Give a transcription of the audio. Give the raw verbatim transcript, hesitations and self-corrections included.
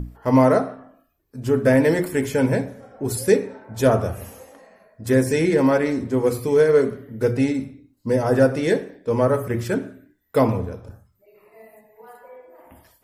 हमारा जो dynamic friction है उससे ज्यादा है। जैसे ही हमारी जो वस्तु है वह गति में आ जाती है तो हमारा फ्रिक्शन कम हो जाता है।